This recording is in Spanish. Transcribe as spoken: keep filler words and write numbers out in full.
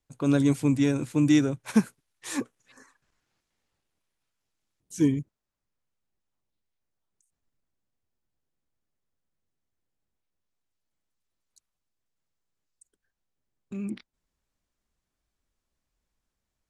con alguien fundi- fundido. Sí, mm,